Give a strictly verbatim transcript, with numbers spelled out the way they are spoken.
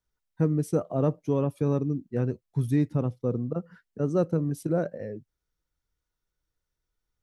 hem mesela Arap coğrafyalarının yani kuzey taraflarında ya zaten mesela e,